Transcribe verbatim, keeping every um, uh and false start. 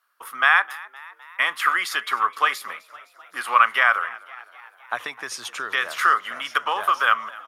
Matt and Teresa to replace me, is what I'm gathering. I think this is true. It's yes. true. You yes. need the both yes. of them